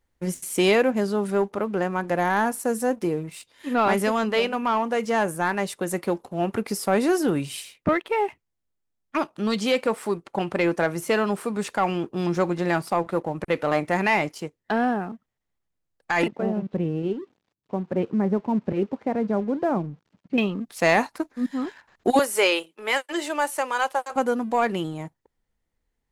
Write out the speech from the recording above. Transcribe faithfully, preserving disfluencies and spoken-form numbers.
travesseiro resolveu o problema, graças a Deus. Mas Nossa, eu que andei bom. numa onda de azar nas coisas que eu compro que só Jesus. Por quê? No dia que eu fui, comprei o travesseiro, eu não fui buscar um, um jogo de lençol que eu comprei pela internet. Ah, Aí que coisa. comprei, comprei, mas eu comprei porque era de algodão, Sim. certo? Uhum. Usei. Menos de uma semana tava dando bolinha.